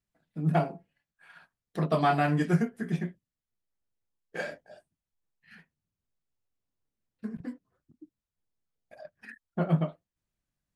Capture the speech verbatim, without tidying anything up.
tentang pertemanan gitu.